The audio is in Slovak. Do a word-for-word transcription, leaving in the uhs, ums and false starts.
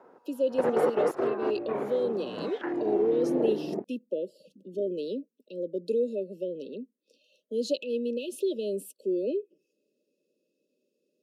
V epizóde sme sa rozprávali o vlne, o rôznych typoch vlny, alebo druhoch vlny, lenže aj my na Slovensku